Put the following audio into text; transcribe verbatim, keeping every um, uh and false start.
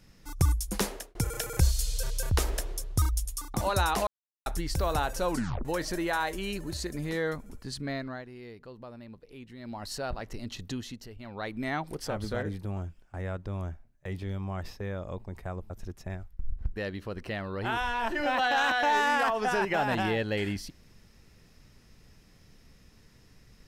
Hola, hola, pistola, Tony, voice of the I E. We're sitting here with this man right here. He goes by the name of Adrian Marcel. I'd like to introduce you to him right now. What's up, sir? How everybody's doing? How y'all doing? Adrian Marcel, Oakland, California, to the town. There before the camera. He, ah. he was like, ah, all of a sudden he got that. Yeah, ladies.